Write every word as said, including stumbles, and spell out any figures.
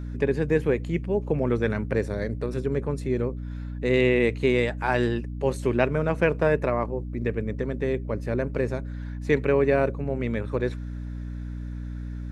intereses de su equipo como los de la empresa. Entonces yo me considero eh, que al postularme a una oferta de trabajo, independientemente de cuál sea la empresa, siempre voy a dar como mi mejor esfuerzo